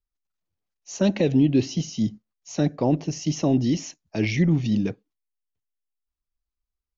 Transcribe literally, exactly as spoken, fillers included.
cinq avenue de Sissy, cinquante, six cent dix à Jullouville